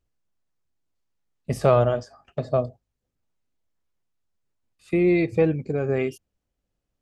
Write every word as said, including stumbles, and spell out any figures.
إثارة إثارة إثارة. في فيلم كده زي